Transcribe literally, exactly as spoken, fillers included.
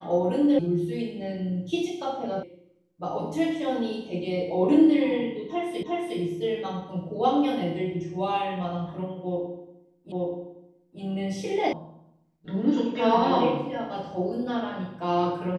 어른들 놀 수 있는 키즈 카페가 막 어트랙션이 되게 어른들도 탈 수 탈 수 있을 만큼 고학년 애들도 좋아할 만한 그런 거 뭐 있는 실내 너무 좋다. 필라델피아가 더운 나라니까 그런